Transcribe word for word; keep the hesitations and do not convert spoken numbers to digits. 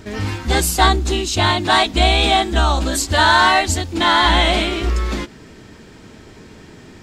The sun to shine by day and all the stars at night.